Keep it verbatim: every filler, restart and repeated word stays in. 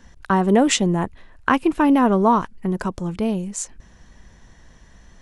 I have a notion that I can find out a lot in a couple of days.